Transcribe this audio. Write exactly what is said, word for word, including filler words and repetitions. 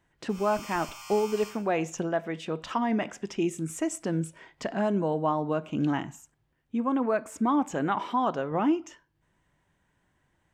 to work out all the different ways to leverage your time, expertise, and systems to earn more while working less. You want to work smarter, not harder, right?